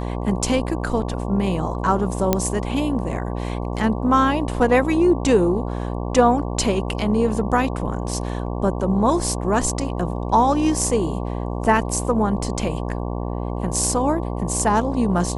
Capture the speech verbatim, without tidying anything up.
and take a coat of mail out of those that hang there. And mind, whatever you do, don't take any of the bright ones, but the most rusty of all you see, that's the one to take. And sword and saddle you must